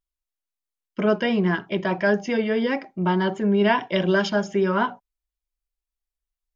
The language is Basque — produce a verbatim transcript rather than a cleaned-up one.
Proteina eta kaltzio ioiak banatzen dira erlaxazioa